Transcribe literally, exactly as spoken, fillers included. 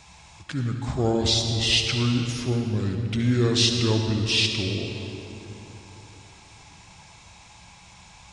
Looking across the street from a D S W store.